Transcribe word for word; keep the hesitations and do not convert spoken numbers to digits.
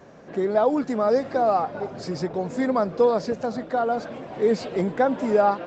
Que en la última década, si se confirman todas estas escalas, es en cantidad